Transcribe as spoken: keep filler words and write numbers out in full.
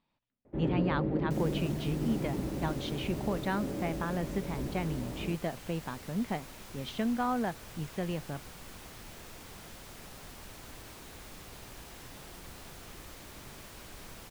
内塔尼亚胡他过去执意的要持续扩张在巴勒斯坦占领区的非法屯垦，也升高了以色列和